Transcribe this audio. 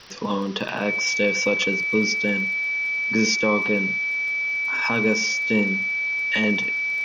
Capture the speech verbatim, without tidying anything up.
flown to adjectives such as boostin, gestochen, haggestin, and